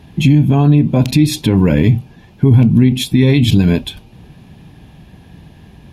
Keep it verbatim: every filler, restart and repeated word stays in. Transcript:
Giovanni Battista Re, who had reached the age limit.